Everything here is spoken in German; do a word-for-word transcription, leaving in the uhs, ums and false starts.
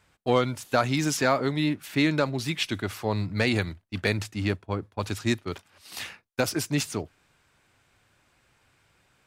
Und da hieß es ja irgendwie fehlender Musikstücke von Mayhem, die Band, die hier porträtiert wird. Das ist nicht so.